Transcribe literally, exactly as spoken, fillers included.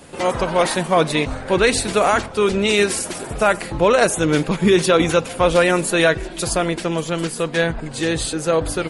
O to właśnie chodzi. Podejście do aktu nie jest tak bolesne, bym powiedział, i zatrważające, jak czasami to możemy sobie gdzieś zaobserwować.